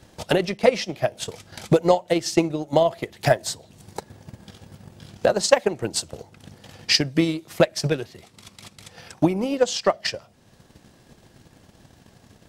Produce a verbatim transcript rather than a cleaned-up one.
an education council, but not a single market council. Now, the second principle should be flexibility. We need a structure